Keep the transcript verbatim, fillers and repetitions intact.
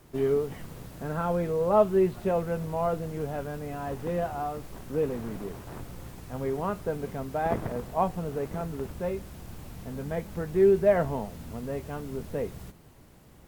you, and how we love these children more than you have any idea of. Really, we do. And we want them to come back as often as they come to the States and to make Purdue their home when they come to the States.